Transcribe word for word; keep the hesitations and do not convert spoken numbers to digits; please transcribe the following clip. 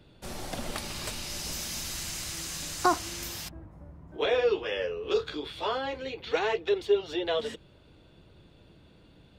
Oh. Well, well, look who finally dragged themselves in out of the...